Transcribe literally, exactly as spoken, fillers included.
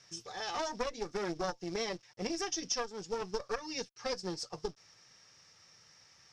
He's already a very wealthy man, and he's actually chosen as one of the earliest presidents of the